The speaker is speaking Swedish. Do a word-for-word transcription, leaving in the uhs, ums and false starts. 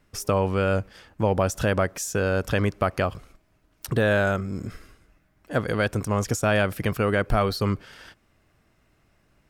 av eh, Varbergs trebacks, eh, tre mittbackar. Det, jag, jag vet inte vad man ska säga. Vi fick en fråga i paus om